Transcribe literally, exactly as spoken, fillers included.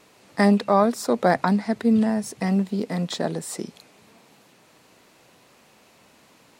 and also by unhappiness, envy and jealousy.